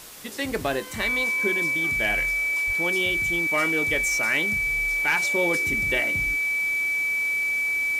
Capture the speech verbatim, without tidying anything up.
If you think about it, timing couldn't be better. twenty eighteen Farm Bill gets signed. Fast forward today.